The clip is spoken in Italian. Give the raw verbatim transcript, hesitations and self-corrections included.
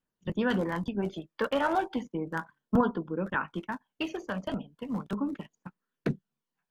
dell'Antico Egitto era molto estesa, molto burocratica e sostanzialmente molto complessa.